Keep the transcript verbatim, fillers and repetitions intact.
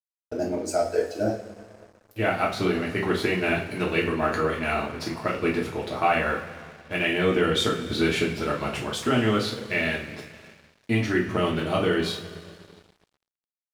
than what was out there today. Yeah, absolutely. I mean, I think we're seeing that in the labor market right now. It's incredibly difficult to hire. And I know there are certain positions that are much more strenuous and injury prone than others.